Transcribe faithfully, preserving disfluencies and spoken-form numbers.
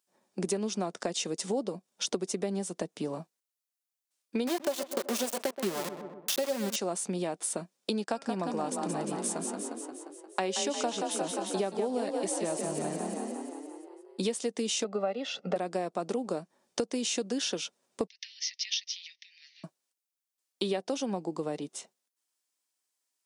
где нужно откачивать воду, чтобы тебя не затопило. Меня, кажется, уже затопило. Шерил начала смеяться и никак не могла остановиться. А еще, кажется, я голая и связанная. Если ты еще говоришь, дорогая подруга, то ты еще дышишь, попыталась утешить ее Памела. И я тоже могу говорить.